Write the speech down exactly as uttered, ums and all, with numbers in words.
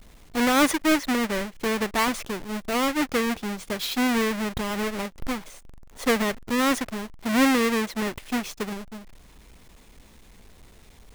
Elizabeth's mother filled a basket with all the dainties that she knew her daughter liked best, so that Elizabeth and her maidens might feast together.